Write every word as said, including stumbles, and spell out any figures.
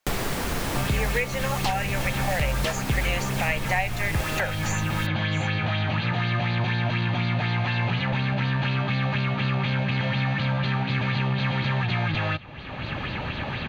The original audio recording was produced by Dieter Dierks.